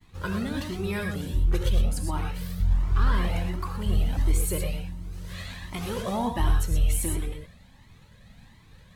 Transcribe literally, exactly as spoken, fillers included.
I'm not merely the king's wife. I am the queen of this city. And you'll all bow to me soon.